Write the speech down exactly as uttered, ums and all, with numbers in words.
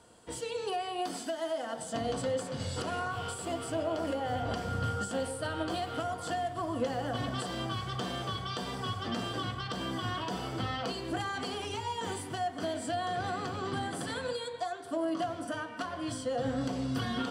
Czy nie jest źle, a przecież tak się czuję, że sam mnie potrzebujesz. I prawie jest pewne, że bez mnie ten twój dom zawali się.